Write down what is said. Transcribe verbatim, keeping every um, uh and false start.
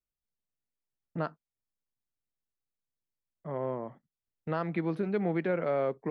না। ও, নাম কি বলছেন যে মুভিটার?